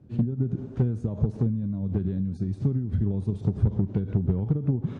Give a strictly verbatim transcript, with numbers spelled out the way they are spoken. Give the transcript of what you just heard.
hiljadite zaposlen je na Odeljenju za istoriju Filozofskog fakulteta u Beogradu,